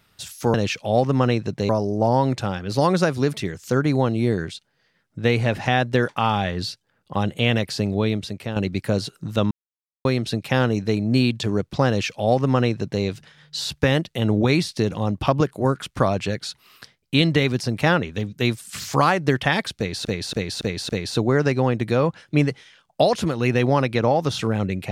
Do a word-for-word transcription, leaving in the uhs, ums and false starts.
furnish all the money that they, for a long time, as long as I've lived here, thirty-one years, they have had their eyes on annexing Williamson County because the Williamson County, they need to replenish all the money that they have spent and wasted on public works projects in Davidson County. They've, they've fried their tax base, space, space, space, space. So where are they going to go? I mean, ultimately, they want to get all the surrounding counties